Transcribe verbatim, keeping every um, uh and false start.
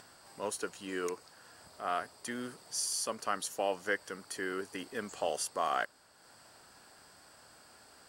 most of you uh, do sometimes fall victim to the impulse buy.